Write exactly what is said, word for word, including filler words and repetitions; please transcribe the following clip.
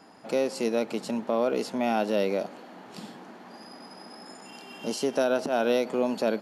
के सीधा kitchen power इसमें आ जाएगा। इसी तरह से हर एक रूम सर्किट